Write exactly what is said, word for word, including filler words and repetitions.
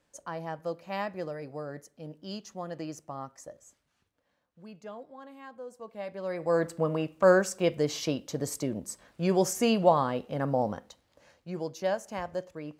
I have vocabulary words in each one of these boxes. We don't want to have those vocabulary words when we first give this sheet to the students. You will see why in a moment. You will just have the three